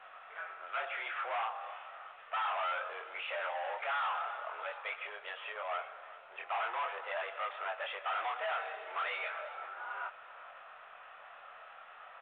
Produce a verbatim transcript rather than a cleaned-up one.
vingt-huit fois par euh, Michel Rocard, respectueux bien sûr euh, du Parlement. J'étais à l'époque son attaché parlementaire, il m'en est